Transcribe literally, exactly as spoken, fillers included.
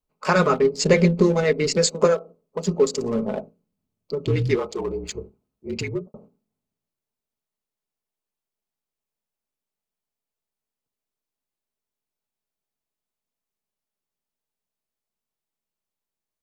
খারাপ ভাবে, সেটা কিন্তু মানে বিশ্লেষণ করা প্রচুর কষ্টকর হয়ে দাঁড়ায়। তো তুমি কি ভাবছো বলে বিষয়, তুমি ঠিক বলছো?